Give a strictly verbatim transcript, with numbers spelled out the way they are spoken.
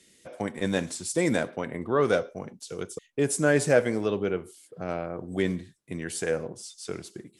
point and then sustain that point and grow that point. So it's it's nice having a little bit of uh, wind in your sails, so to speak.